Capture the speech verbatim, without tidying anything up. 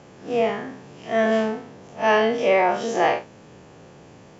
Yeah. Um, uh, here I was like,